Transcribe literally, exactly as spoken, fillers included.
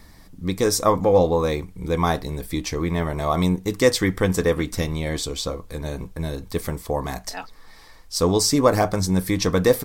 Because, oh, well, well, they they might in the future. We never know. I mean, it gets reprinted every ten years or so in a in a different format. Yeah. So we'll see what happens in the future. But definitely.